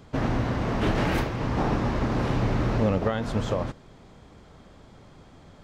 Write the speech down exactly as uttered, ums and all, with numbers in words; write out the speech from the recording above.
We're going to grind some sauce.